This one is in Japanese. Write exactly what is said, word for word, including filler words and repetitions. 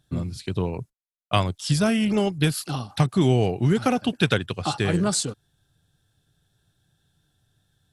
なんですけど、うん、あの機材のデス卓を上から撮ってたりとかして、あ、ありますよ。